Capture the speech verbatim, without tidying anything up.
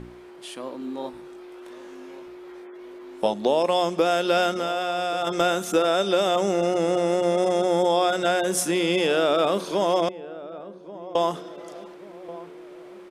إن شاء الله. وضرب لنا مثلا ونسي خلقه